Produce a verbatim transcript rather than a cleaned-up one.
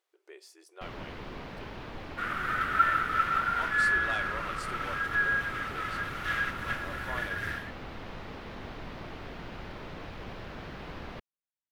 best. There's no way to do it. Obviously later on I still want to work because I kind of